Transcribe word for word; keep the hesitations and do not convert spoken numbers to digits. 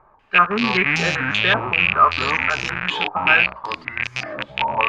Darin legt er den Schwerpunkt auf das strategische Verhalten.